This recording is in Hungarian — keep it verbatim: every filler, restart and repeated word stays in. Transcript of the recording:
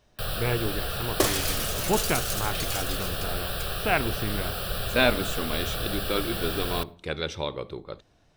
Belgyógyászom a pénzén. A podcast másik házigazdája. Szervusz Imre! Szervusz Soma, és egyúttal üdvözlöm a kedves hallgatókat!